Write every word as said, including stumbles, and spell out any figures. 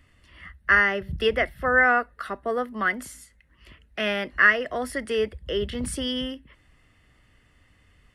I've did that for a couple of months, and I also did agency